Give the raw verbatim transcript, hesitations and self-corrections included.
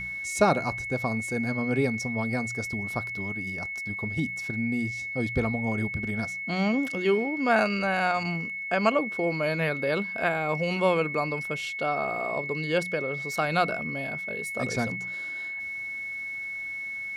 att det fanns en Emma Muren som var en ganska stor faktor i att du kom hit. För ni har ju spelat många år ihop i Brynäs. Mm, jo, men um, Emma låg på mig en hel del. Uh, hon var väl bland de första av de nya spelare som signade med Färjestad. Exakt. Liksom.